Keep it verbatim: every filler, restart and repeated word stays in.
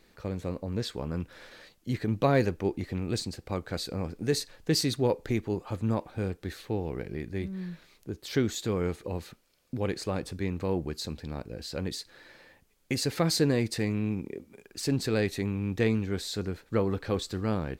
Collins on, on this one. And you can buy the book, you can listen to the podcast. Oh, this this is what people have not heard before, really. The mm. the true story of, of what it's like to be involved with something like this. And it's it's a fascinating, scintillating, dangerous sort of roller coaster ride.